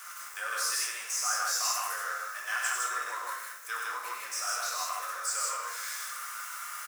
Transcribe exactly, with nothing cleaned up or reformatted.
they're sitting inside of software, and that's where they work. They're working inside of software. And so